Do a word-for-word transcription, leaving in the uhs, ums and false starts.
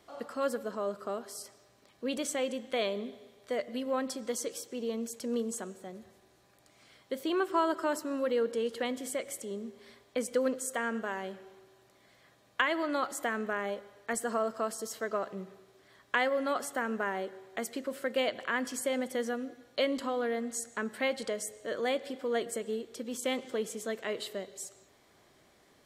because of the Holocaust, we decided then that we wanted this experience to mean something. The theme of Holocaust Memorial Day twenty sixteen is Don't Stand By. I will not stand by as the Holocaust is forgotten. I will not stand by as people forget the anti-Semitism, intolerance and prejudice that led people like Ziggy to be sent places like Auschwitz.